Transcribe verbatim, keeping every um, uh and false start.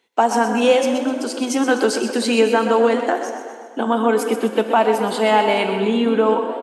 pasan diez minutos, quince minutos y tú sigues dando vueltas, lo mejor es que tú te pares, no sé, a leer un libro